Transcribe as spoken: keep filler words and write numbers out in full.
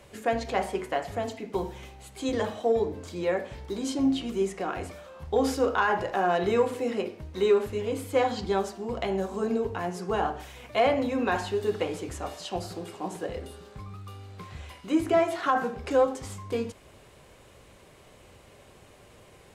French classics that French people still hold dear, listen to these guys. Also add uh, Léo Ferré, Léo Ferré, Serge Gainsbourg and Renaud as well. And you master the basics of chansons françaises. These guys have a cult status.